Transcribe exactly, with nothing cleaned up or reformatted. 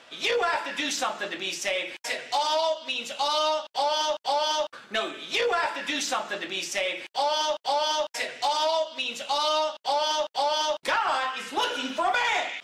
You have to do something to be saved. I said all means all, all, all. No, you have to do something to be saved. All, all. I said all means all, all, all. God is looking for man.